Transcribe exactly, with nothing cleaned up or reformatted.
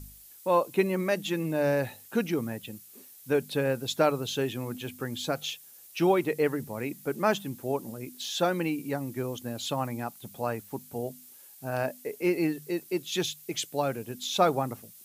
Well, can you imagine, uh, could you imagine that uh, the start of the season would just bring such joy to everybody, but most importantly, so many young girls now signing up to play football. Uh, it is, it, it's just exploded. It's so wonderful.